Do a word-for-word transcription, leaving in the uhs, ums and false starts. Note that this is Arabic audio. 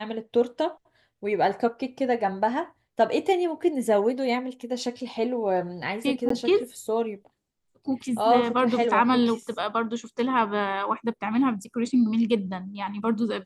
نعمل التورته ويبقى الكب كيك كده جنبها. طب ايه تاني ممكن نزوده يعمل كده شكل حلو؟ أم، عايزه في كده شكل في كوكيز. الصور يبقى. كوكيز اه، فكره برضو حلوه بتتعمل، كوكيز. وبتبقى برضو شفت لها ب- واحدة بتعملها بديكوريشن جميل جدا، يعني برضو زي